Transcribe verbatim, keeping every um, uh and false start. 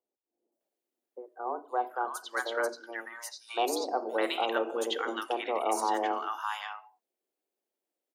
It owns restaurants in various states, many of which are located in Central Ohio.